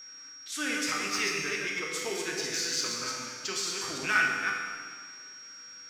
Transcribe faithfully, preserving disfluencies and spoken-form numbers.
最常见的一个错误的解释是什么呢？就是苦难。